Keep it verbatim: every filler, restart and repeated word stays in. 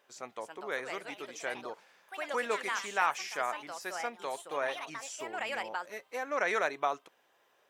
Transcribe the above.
sessantotto. Lui ha esordito dicendo quello, quello che ci lascia il sessantotto è il sogno. E allora io la ribalto.